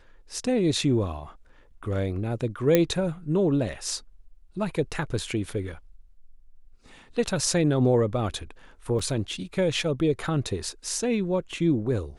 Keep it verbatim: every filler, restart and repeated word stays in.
Stay as you are, growing neither greater nor less, like a tapestry figure. Let us say no more about it, for Sanchica shall be a countess, say what you will.